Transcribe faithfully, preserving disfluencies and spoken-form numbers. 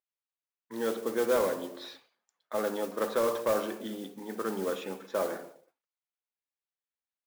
Nie odpowiadała nic, ale nie odwracała twarzy i nie broniła się wcale.